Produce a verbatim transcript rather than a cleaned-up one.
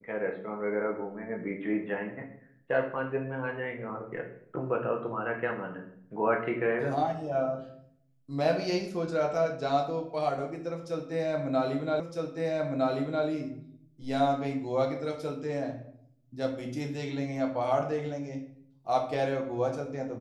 क्या रेस्टोरेंट वगैरह घूमेंगे, बीच बीच जाएंगे, चार पांच दिन में आ जाएंगे और क्या। तुम बताओ तुम्हारा क्या मन है, गोवा ठीक रहेगा? हाँ यार, मैं भी यही सोच रहा था, जहाँ तो पहाड़ों की तरफ चलते हैं मनाली मनाली चलते हैं मनाली मनाली, या कहीं गोवा की तरफ चलते हैं, जब बीचेस देख लेंगे या पहाड़ देख लेंगे। आप कह रहे हो गोवा चलते हैं तो